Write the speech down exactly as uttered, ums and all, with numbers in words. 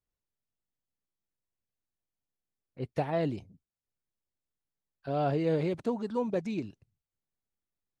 التعالي. اه، هي هي بتوجد لهم بديل.